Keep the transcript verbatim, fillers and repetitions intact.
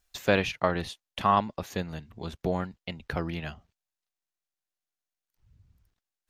Fetish artist Tom of Finland was born in Kaarina.